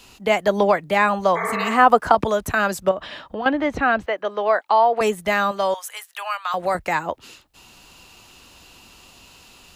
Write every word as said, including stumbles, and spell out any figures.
that the Lord downloads. And I have a couple of times, but one of the times that the Lord always downloads is during my workout.